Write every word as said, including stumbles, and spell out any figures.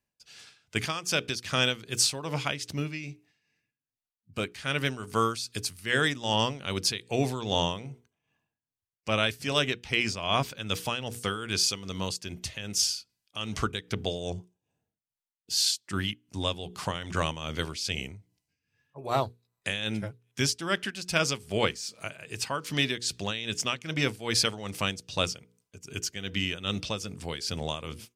The concept is kind of, it's sort of a heist movie, but kind of in reverse. It's very long, I would say over long, but I feel like it pays off. And the final third is some of the most intense, unpredictable street level crime drama I've ever seen. Oh, wow. And okay. This director just has a voice. It's hard for me to explain. It's not going to be a voice everyone finds pleasant. It's, it's going to be an unpleasant voice in a lot of